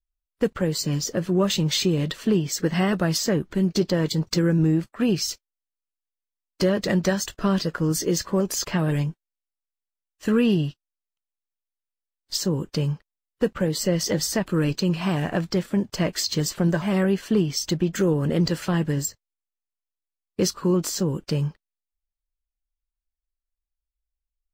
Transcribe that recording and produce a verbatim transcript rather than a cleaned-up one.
The process of washing sheared fleece with hair by soap and detergent to remove grease, dirt and dust particles is called scouring. three. Sorting. The process of separating hair of different textures from the hairy fleece to be drawn into fibers is called sorting.